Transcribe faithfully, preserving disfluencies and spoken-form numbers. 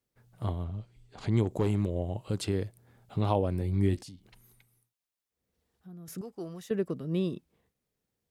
呃很有规模而且很好玩的音乐季。あのすごく面白いことに、